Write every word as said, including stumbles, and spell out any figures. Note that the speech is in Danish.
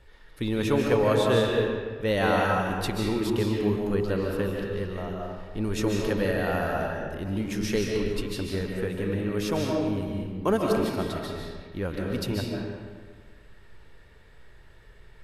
For innovation kan jo også være et teknologisk gennembrud på et eller andet felt, eller innovation kan være en ny socialpolitik, som bliver ført igennem. Innovation i undervisningskontekst, i hvert fald vi tænker.